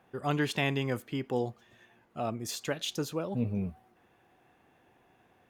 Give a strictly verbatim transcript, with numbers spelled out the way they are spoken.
your understanding of people um, is stretched as well. Mm-hmm.